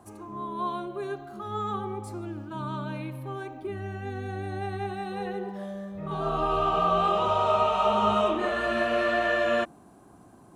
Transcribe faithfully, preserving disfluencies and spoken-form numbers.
All will come to life again. Amen.